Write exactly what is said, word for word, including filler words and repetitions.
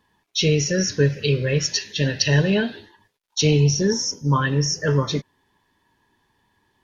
Jesus with erased genitalia, Jesus minus erotic.